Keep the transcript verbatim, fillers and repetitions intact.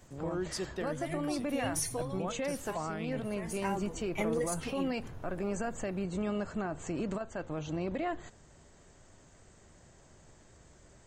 двадцатого ноября отмечается Всемирный день детей, провозглашенный Организацией Объединенных Наций. И двадцатого же ноября